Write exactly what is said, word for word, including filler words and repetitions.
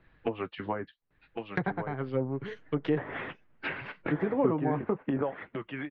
Bonjour, tu vois et tout. Bonjour, tu vois et tout. J'avoue. Ok. C'était drôle au Donc, moins. ils, ils ont, donc ils,